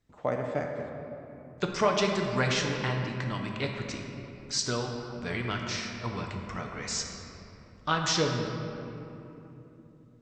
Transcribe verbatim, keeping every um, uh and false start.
quite effective. The project of racial and economic equity, still very much a work in progress. I'm Sheldon.